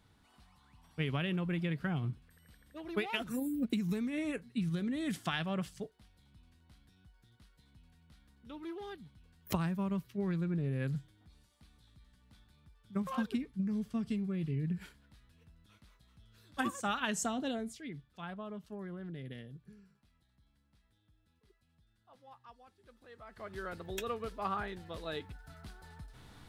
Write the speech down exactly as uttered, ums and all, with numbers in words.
Wait, why didn't nobody get a crown? Nobody Wait, won. eliminated eliminated five out of four. Nobody won. Five out of four eliminated. No fucking no fucking way, dude. I saw I saw that on stream. Five out of four eliminated. I want I want you to play back on your end. I'm a little bit behind, but like